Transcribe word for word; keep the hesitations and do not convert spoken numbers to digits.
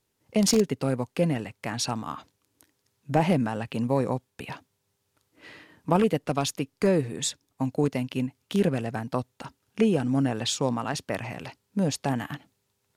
En silti toivo kenellekään samaa. Vähemmälläkin voi oppia. Valitettavasti köyhyys on kuitenkin kirvelevän totta liian monelle suomalaisperheelle, myös tänään.